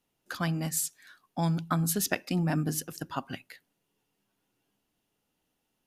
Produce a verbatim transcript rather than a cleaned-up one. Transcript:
kindness on unsuspecting members of the public.